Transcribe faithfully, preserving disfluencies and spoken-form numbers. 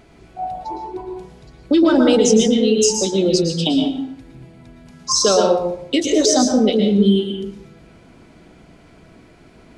We want to meet as many needs for you as we can. So if there's something that you need,